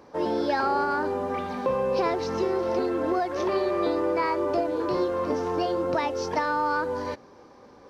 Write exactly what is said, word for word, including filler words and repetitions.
We all have children who are dreaming underneath the same bright star.